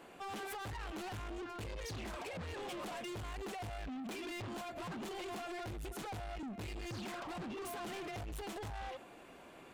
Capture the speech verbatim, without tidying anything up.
For that long, give me more for the man them. Give me more for the man if it's fun. Give me more for the man them to play.